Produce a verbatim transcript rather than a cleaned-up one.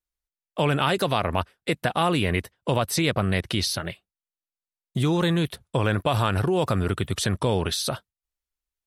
Olen aika varma, että alienit ovat siepanneet kissani. Juuri nyt olen pahan ruokamyrkytyksen kourissa.